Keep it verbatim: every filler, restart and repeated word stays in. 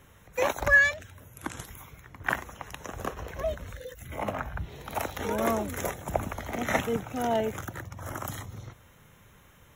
This one. Wow, that's a big prize.